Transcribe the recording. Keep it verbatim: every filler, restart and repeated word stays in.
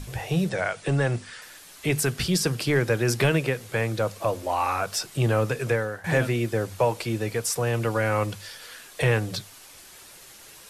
pay that. And then it's a piece of gear that is going to get banged up a lot. You know, they're heavy, yeah. they're bulky, they get slammed around. And